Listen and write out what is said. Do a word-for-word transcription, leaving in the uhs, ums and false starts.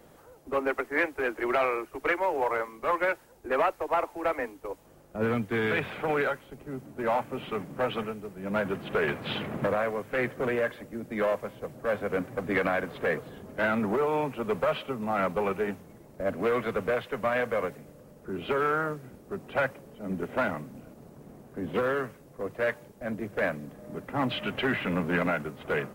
donde el presidente del Tribunal Supremo, Warren Burger, le va a tomar juramento. Adelante. Faithfully execute the office of President of the United States. That I will faithfully execute the office of President of the United States. And will, to the best of my ability. And will, to the best of my ability. Preserve, protect, and defend. Preserve, protect, and defend. The Constitution of the United States.